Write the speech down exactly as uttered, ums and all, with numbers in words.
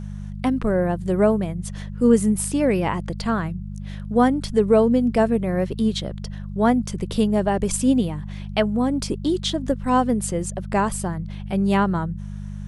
emperor of the Romans, who was in Syria at the time, one to the Roman governor of Egypt, one to the king of Abyssinia, and one to each of the provinces of Ghassan and Yamam.